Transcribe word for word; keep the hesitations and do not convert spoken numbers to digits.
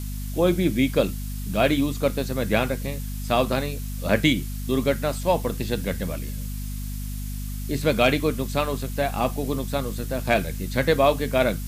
कोई भी व्हीकल गाड़ी यूज करते समय ध्यान रखें, सावधानी घटी दुर्घटना सौ प्रतिशत घटने वाली है। इसमें गाड़ी को नुकसान हो सकता है, आपको कोई नुकसान हो सकता है, ख्याल रखिए। छठे भाव के कारक